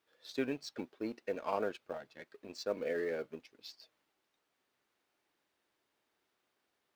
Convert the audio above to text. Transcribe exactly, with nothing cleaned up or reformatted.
Students complete an honors project in some area of interest.